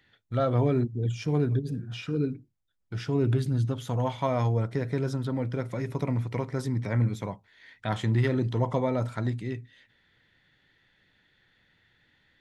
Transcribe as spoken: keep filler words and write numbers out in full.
لا هو ال- الشغل البيزنس الشغل الشغل البيزنس ده بصراحة هو كده كده لازم، زي ما قلت لك، في أي فترة من الفترات لازم يتعمل بصراحة. يعني عشان دي هي الانطلاقة بقى اللي هتخليك إيه.